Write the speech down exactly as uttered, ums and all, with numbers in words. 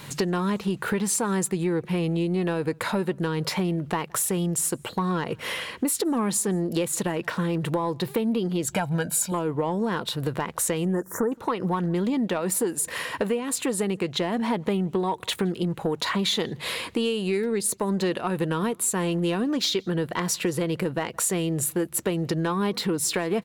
denied he criticised the European Union over COVID nineteen vaccine supply. Mister Morrison yesterday claimed, while defending his government's slow rollout of the vaccine, that three point one million doses of the AstraZeneca jab had been blocked from importation. The E U responded overnight saying the only shipment of AstraZeneca vaccines that's been denied to Australia